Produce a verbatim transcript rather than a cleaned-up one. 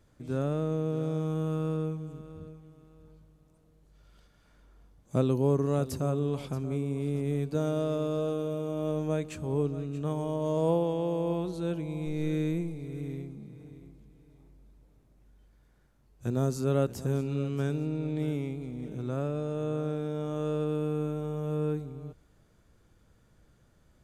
الغرة الحميدة وجه الناظرين بنظرة مني إليك